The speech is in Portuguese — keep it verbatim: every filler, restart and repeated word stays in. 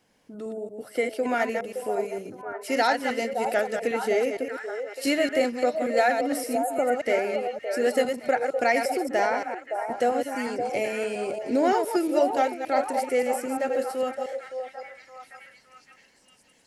do porquê que o marido foi tirado de dentro de casa daquele jeito, tira tempo para cuidar dos filhos que ela tem, tira tempo para estudar. Então, assim, é, não é um filme voltado para a tristeza, assim, da pessoa